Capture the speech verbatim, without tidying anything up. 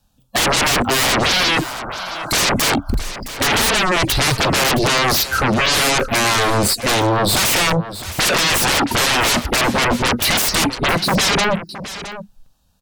we talk about his career as a musician, but also as an artistic incubator.